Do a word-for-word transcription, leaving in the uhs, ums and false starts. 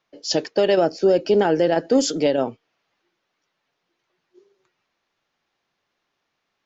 sektore batzuekin alderatuz gero.